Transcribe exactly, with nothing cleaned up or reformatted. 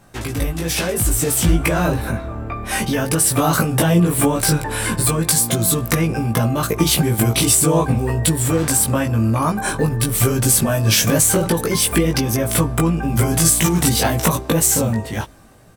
Wir nennen dir Scheiß, ist jetzt legal. Ja, das waren deine Worte. Solltest du so denken, dann mache ich mir wirklich Sorgen. Und du würdest meine Mom und du würdest meine Schwester, doch ich wär dir sehr verbunden, würdest du dich einfach bessern, ja.